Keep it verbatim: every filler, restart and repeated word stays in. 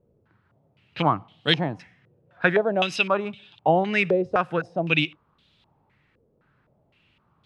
Come on, raise your hands. Have you ever known somebody only based off what somebody